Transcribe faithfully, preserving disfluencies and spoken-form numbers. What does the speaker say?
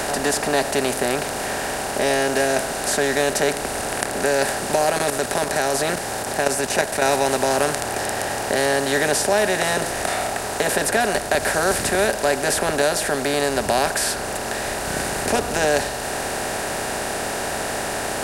to disconnect anything. And uh, so you're going to take the bottom of the pump housing, has the check valve on the bottom, and you're going to slide it in. If it's got an, a curve to it, like this one does from being in the box, put the